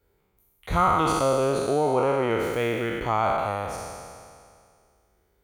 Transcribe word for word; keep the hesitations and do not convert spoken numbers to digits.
Countless others, or whatever your favorite podcast